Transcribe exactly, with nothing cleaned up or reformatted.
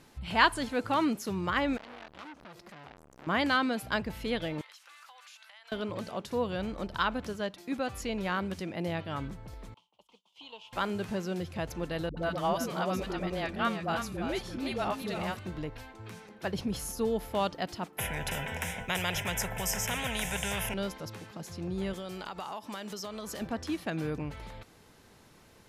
Herzlich willkommen zu meinem Podcast. Mein Name ist Anke Fehring. Ich bin Coach, Trainerin und Autorin und arbeite seit über zehn Jahren mit dem Enneagramm. Es gibt viele spannende Persönlichkeitsmodelle da draußen, aber mit dem Enneagramm war es für mich lieber auf den ersten Blick, weil ich mich sofort ertappt fühlte. Mein manchmal zu großes Harmoniebedürfnis, das Prokrastinieren, aber auch mein besonderes Empathievermögen.